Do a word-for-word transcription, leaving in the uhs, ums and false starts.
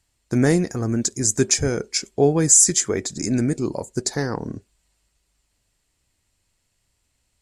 The main element is the church, always situated in the middle of the town.